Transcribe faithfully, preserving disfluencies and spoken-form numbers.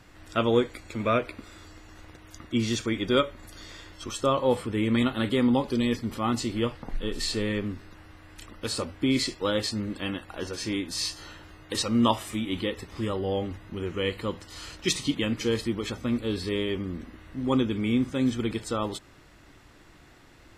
have a look, come back. Easiest way to do it. So we'll start off with the A minor, and again we're not doing anything fancy here. It's um, it's a basic lesson, and as I say, it's it's enough for you to get to play along with the record, just to keep you interested, which I think is um, one of the main things with a guitar.